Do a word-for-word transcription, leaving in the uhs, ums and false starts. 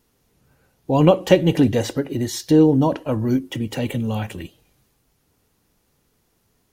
While not technically desperate, it is still not a route to be taken lightly.